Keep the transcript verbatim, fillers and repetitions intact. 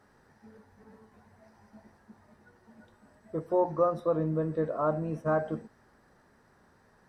Before guns were invented, armies had to